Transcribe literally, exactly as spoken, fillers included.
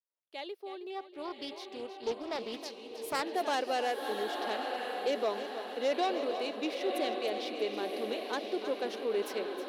California pro beach tour লেগুনা beach, Santa বারবারার অনুষ্ঠান এবং রেডন্ডোতে বিশ্ব চ্যাম্পিয়নশিপের মাধ্যমে আত্মপ্রকাশ করেছে।